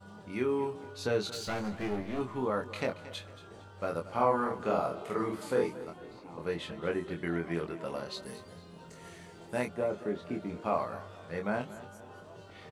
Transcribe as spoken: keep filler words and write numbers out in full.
You, says Simon Peter, you who are kept by the power of God through faith, salvation ready to be revealed at the last day. Thank God for his keeping power. Amen?